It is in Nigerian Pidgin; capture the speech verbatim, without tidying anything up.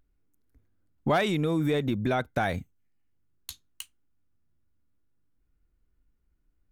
Why you no wear the black tie?